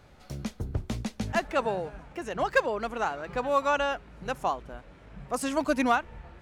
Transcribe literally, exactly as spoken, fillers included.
Acabou. Quer dizer, não acabou, na verdade. Acabou agora, ainda falta. Vocês vão continuar?